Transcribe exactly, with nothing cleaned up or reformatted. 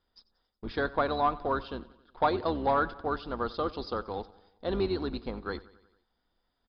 We share quite a long portion, quite a large portion of our social circles, and immediately became great